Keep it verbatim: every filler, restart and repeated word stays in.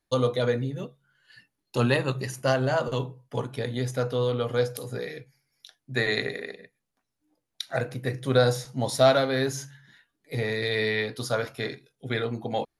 todo lo que ha venido. Toledo, que está al lado, porque allí está todos los restos de, de arquitecturas mozárabes. Eh, tú sabes que hubieron como